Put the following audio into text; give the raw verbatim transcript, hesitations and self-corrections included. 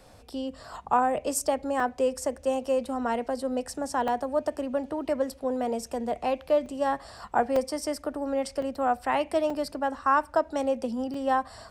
की। और इस स्टेप में आप देख सकते हैं कि जो हमारे पास जो मिक्स मसाला था वो तकरीबन टू टेबलस्पून मैंने इसके अंदर ऐड कर दिया और फिर अच्छे से इसको टू मिनट्स के लिए थोड़ा फ्राई करेंगे। उसके बाद हाफ कप मैंने दही लिया,